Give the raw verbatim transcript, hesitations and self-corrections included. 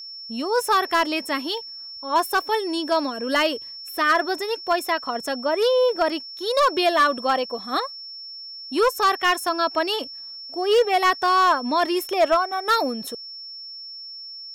यो सरकारले चाहिँ असफल निगमहरूलाई सार्वजनिक पैसा खर्च गरिगरि किन बेल आउट गरेको हँ? यो सरकारसँग पनि कोही बेला त म रिसले रनन हुन्छु।